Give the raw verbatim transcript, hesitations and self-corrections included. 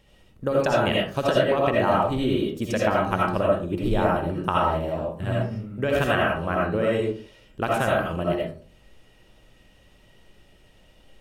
ดวงจันทร์เนี่ยเขาจะเรียกว่าเป็นดาวที่กิจกรรมทางธรณีวิทยาเนี่ยตายแล้วนะฮะด้วยขนาดของมันด้วยลักษณะของมันเนี่ย